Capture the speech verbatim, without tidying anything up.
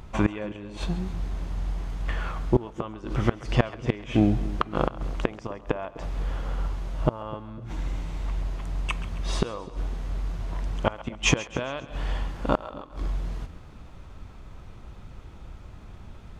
for the edges. Rule of thumb is it prevents cavitation, uh, things like that. Um, so, after you check that, uh,